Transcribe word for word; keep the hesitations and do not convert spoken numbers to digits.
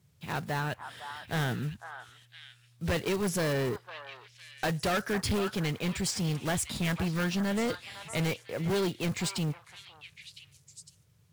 have that. Um, but it was a a darker take and an interesting, less campy version of it, and a really interesting